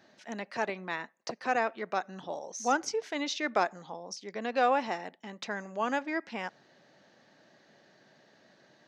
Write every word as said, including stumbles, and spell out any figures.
and a cutting mat to cut out your buttonholes. Once you've finished your buttonholes, you're going to go ahead and turn one of your pant